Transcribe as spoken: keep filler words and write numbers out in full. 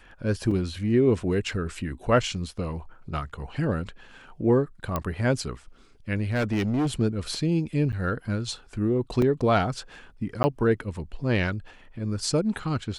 as to his view of which her few questions, though not coherent, were comprehensive, and he had the amusement of seeing in her, as through a clear glass, the outbreak of a plan and the sudden consciousness